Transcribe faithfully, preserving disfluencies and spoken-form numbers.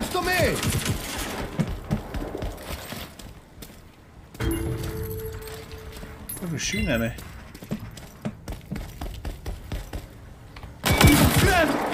To my! Ruszymy.